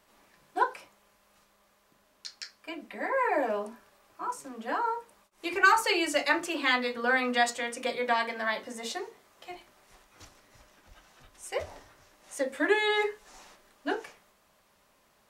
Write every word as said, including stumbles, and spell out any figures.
Look. Good girl. Awesome job. You can also use an empty-handed luring gesture to get your dog in the right position. Get it. Sit. Sit pretty. Look.